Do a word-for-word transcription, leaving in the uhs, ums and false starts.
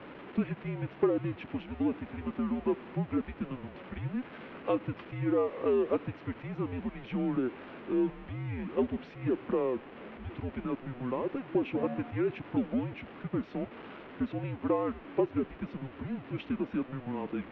Eftersom sporadici zhvillohet i krimet e rrugave për grafitën e nëntprillit, aktet të tjera, akte ekspertiza mjekëligjore mbi autopsia pra mbi trupin e Akmi Murataj, po ashtu akte të tjera që provojnë që ky person, personi i vrarë pas grafitjes së nëntprillit, është shteta si Akmi Murataj.